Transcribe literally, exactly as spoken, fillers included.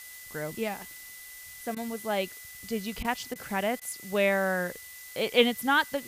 group. Yeah. Someone was like, did you catch the credits where, it, and it's not the